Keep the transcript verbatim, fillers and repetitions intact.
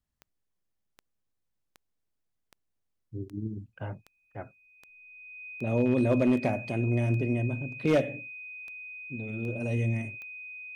อืมครับครับแล้วแล้วบรรยากาศการทำงานเป็นไงบ้างครับเครียดหรืออะไรยังไง